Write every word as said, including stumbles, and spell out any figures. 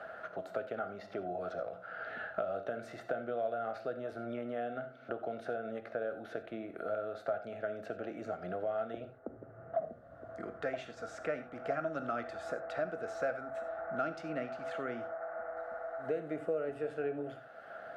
v podstatě na místě uhořel. Ten systém byl ale následně změněn, dokonce některé úseky státní hranice byly i zaminovány. The audacious escape began on the night of September the seventh, nineteen eighty-three. Then before I just removed